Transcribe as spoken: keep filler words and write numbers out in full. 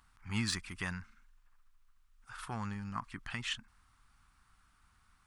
Music again. A forenoon occupation.